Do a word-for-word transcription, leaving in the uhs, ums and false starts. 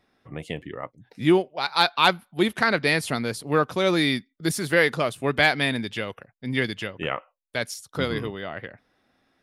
They can't be Robin. You, I, I've, we've kind of danced around this. We're clearly, this is very close. We're Batman and the Joker, and you're the Joker. Yeah, that's clearly mm-hmm. who we are here.